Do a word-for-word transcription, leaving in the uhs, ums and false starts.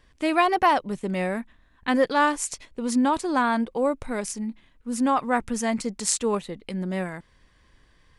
They ran about with the mirror, and at last there was not a land or a person who was not represented distorted in the mirror.